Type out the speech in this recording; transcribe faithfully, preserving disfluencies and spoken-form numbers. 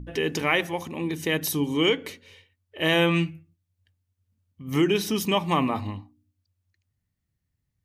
drei Wochen ungefähr zurück. Ähm, würdest du es nochmal machen?